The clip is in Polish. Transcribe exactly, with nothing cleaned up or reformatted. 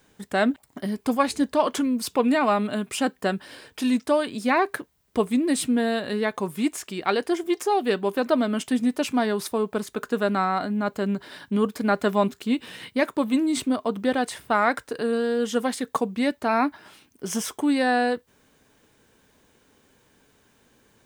to właśnie to, o czym wspomniałam przedtem, czyli to, jak powinnyśmy jako widzki, ale też widzowie, bo wiadomo, mężczyźni też mają swoją perspektywę na, na ten nurt, na te wątki, jak powinniśmy odbierać fakt, że właśnie kobieta zyskuje